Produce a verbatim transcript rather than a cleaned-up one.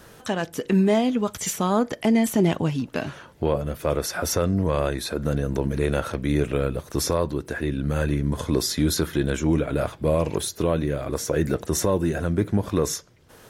فقرة مال واقتصاد. أنا سناء وهيب وأنا فارس حسن، ويسعدنا أن ينضم إلينا خبير الاقتصاد والتحليل المالي مخلص يوسف لنجول على أخبار أستراليا على الصعيد الاقتصادي. أهلا بك مخلص.